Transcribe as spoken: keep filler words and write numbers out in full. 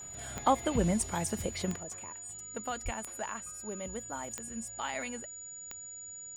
of the Women's Prize for Fiction podcast, the podcast that asks women with lives as inspiring as